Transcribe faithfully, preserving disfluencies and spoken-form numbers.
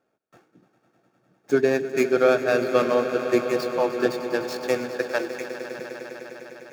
Today Figueroa has one of the biggest population densities in the country.